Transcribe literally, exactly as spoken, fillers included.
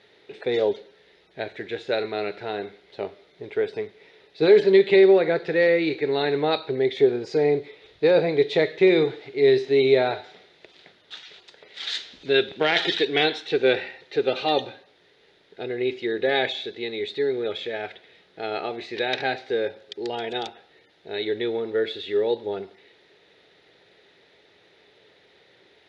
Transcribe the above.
failed after just that amount of time. So interesting. So there's the new cable I got today. You can line them up and make sure they're the same. The other thing to check too is the uh, the bracket that mounts to the to the hub underneath your dash at the end of your steering wheel shaft. Uh, obviously that has to line up, uh, your new one versus your old one.